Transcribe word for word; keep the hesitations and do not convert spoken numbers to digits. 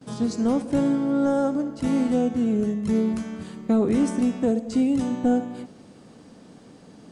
Tresno film benci jadi rindu, kau istri tercinta.